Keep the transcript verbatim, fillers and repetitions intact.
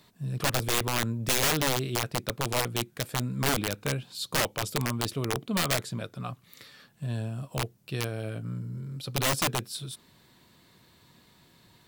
Det är klart att vi var en del i, i att titta på vad, vilka för möjligheter skapas om man vill slå ihop de här verksamheterna. Eh, och eh, så på det sättet så